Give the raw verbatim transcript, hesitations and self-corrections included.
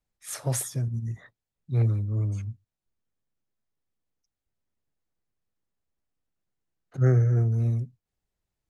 そうっすよね。うんうん。うんうんうん。